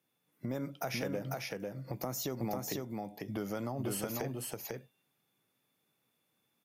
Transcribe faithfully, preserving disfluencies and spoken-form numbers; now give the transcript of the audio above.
Même H L M, H L M ont ainsi augmenté, ont ainsi augmenté devenant, de, devenant ce fait, de ce fait